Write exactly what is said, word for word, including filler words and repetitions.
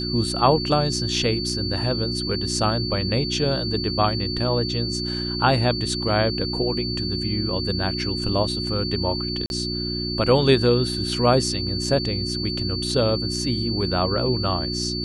whose outlines and shapes in the heavens were designed by nature and the divine intelligence I have described according to the view of the natural philosopher Democritus, but only those whose rising and settings we can observe and see with our own eyes.